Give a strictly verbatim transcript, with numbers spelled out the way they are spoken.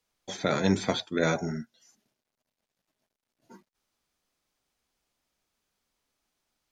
vereinfacht werden.